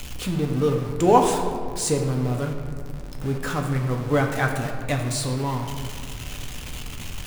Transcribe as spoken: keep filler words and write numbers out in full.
"Cute little dwarf," said my mother, recovering her breath after ever so long.